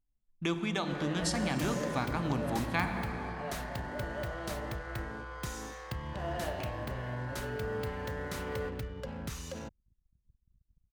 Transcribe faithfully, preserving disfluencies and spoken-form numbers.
được huy động từ ngân sách nhà nước và các nguồn vốn khác.